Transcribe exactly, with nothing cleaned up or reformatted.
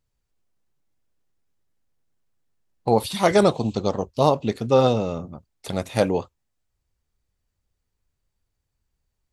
هو في حاجة أنا كنت جربتها قبل كده، كانت حلوة.